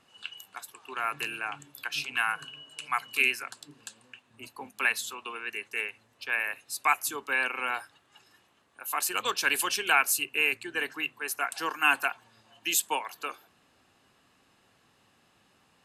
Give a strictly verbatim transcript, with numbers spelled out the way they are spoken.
la struttura della cascina marchesa, il complesso dove vedete c'è spazio per farsi la doccia, rifocillarsi e chiudere qui questa giornata di sport.